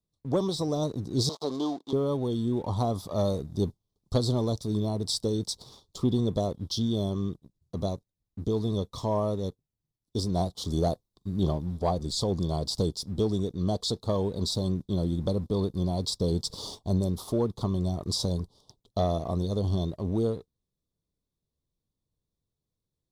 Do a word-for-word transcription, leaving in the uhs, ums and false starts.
When was the last? Is this a new era where you have uh, the president-elect of the United States tweeting about G M, about building a car that isn't actually that, you know, widely sold in the United States, building it in Mexico and saying, you know, you better build it in the United States, and then Ford coming out and saying, uh, on the other hand, we're